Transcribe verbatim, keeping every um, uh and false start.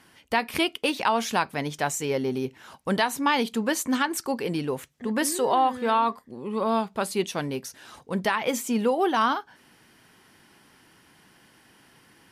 Da krieg ich Ausschlag, wenn ich das sehe, Lilly. Und das meine ich, du bist ein Hansguck in die Luft. Du bist so, ach ja, oh, passiert schon nichts. Und da ist die Lola